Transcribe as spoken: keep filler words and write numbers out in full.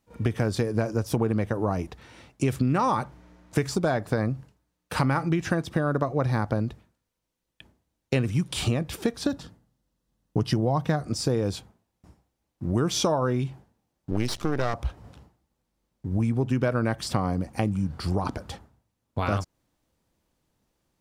because it, that, that's the way to make it right. If not, fix the bag thing, come out and be transparent about what happened. And if you can't fix it, what you walk out and say is, we're sorry, we screwed up, we will do better next time, and you drop it. Wow. That's